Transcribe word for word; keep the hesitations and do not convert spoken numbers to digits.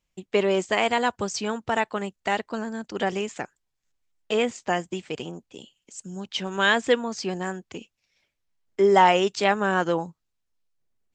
pero esa era la poción para conectar con la naturaleza. Esta es diferente, es mucho más emocionante. La he llamado